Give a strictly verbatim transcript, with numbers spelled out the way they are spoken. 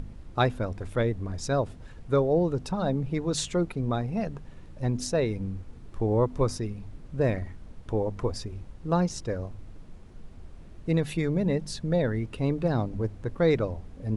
I felt afraid myself, though all the time he was stroking my head and saying, "Poor pussy, there, poor pussy, lie still." In a few minutes Mary came down with the cradle and